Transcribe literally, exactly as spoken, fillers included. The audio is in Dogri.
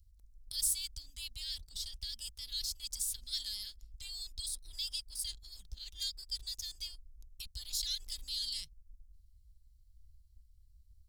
असें तुं'दी ब्यहार कुशलता गी तराशने च समां लाया ते हून तुस उ'नें गी कुसै होर थाह्र लागू करना चांह्दे ओ? एह् परेशान करने आह्ला ऐ।